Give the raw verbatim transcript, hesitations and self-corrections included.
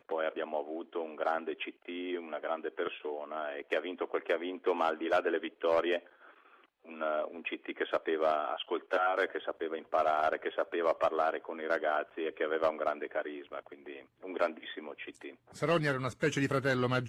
poi abbiamo avuto un grande C T, una grande persona e che ha vinto quel che ha vinto, ma al di là delle vittorie un, un C T che sapeva ascoltare, che sapeva imparare, che sapeva parlare con i ragazzi e che aveva un grande carisma, quindi un grandissimo C T. Saronni era una specie di fratello maggiore